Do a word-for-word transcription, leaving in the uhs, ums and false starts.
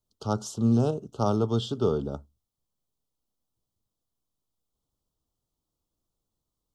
Taksim'le Tarlabaşı da öyle.